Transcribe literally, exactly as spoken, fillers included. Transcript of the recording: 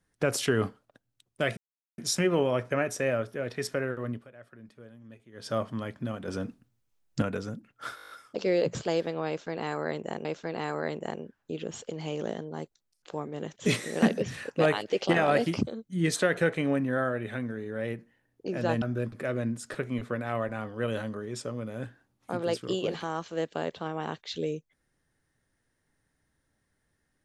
That's true. Like some people like they might say, "Oh, it tastes better when you put effort into it and make it yourself." I'm like, no, it doesn't. No, it doesn't. Like you're like slaving away for an hour and then away for an hour and then you just inhale it in like four minutes. You're like, it's like anticlimactic. You know, like you, you start cooking when you're already hungry, right? Exactly. And then I've been I've been cooking it for an hour now. I'm really hungry, so I'm gonna. I've like eaten quick. half of it by the time I actually